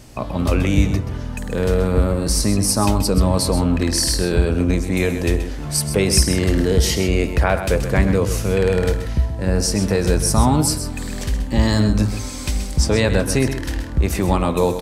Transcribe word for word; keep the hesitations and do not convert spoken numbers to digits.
On the lead uh, synth sounds and also on this uh, really weird, uh, spacey, lushy, carpet kind of uh, uh, synthesized sounds. And so yeah, that's it. If you wanna go